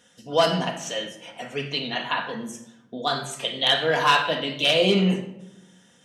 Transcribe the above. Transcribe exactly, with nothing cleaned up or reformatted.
One that says everything that happens once can never happen again.